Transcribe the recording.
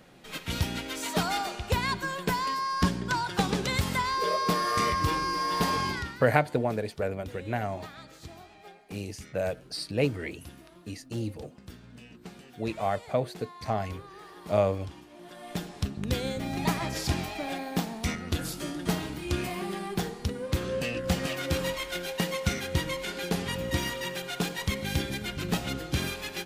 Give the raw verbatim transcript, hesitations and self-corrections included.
Perhaps the one that is relevant right now is that slavery is evil. We are post the time of